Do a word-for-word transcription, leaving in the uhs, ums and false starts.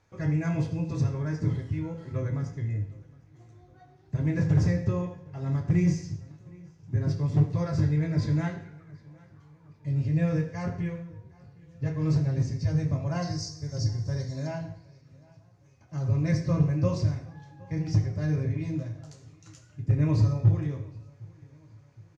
Caminamos juntos a lograr este objetivo y lo demás que viene. También les presento a la matriz de las constructoras a nivel nacional, el ingeniero del Carpio. Ya conocen a la licenciada Irma Morales, que es la secretaria general, a don Néstor Mendoza, que es mi secretario de Vivienda, y tenemos a don Julio